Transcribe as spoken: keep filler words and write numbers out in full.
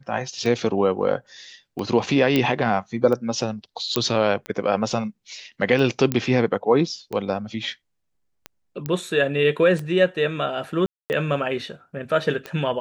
انت عايز تسافر و... و... وتروح في اي حاجه في بلد مثلا متخصصه بتبقى مثلا مجال الطب فيها بيبقى كويس ولا مفيش؟ بص يعني كويس ديت يا اما فلوس يا اما معيشه، ما ينفعش الاتنين مع بعض.